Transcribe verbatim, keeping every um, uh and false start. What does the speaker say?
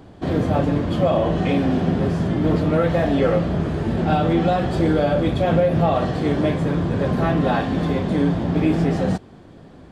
two thousand twelve in North America and Europe. Uh, we like to uh, we try very hard to make the, the timeline between two releases